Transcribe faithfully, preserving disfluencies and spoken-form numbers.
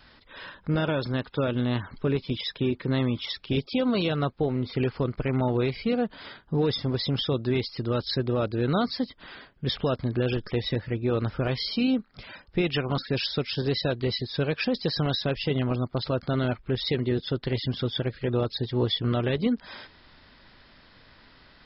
на разные актуальные политические и экономические темы. Я напомню, телефон прямого эфира восемь восемьсот двести двадцать два двенадцать, бесплатный для жителей всех регионов России. Пейджер в Москве шестьсот шестьдесят десять сорок шесть. СМС-сообщение можно послать на номер плюс семь девятьсот три семьсот сорок три двадцать восемь ноль один.